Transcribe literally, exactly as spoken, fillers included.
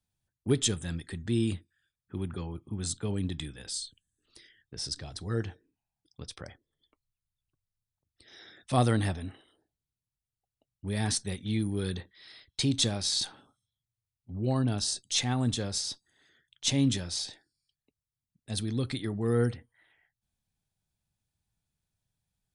which of them it could be who would go, who was going to do this. This is God's word. Let's pray. Father in heaven, we ask that you would teach us, warn us, challenge us, change us as we look at your word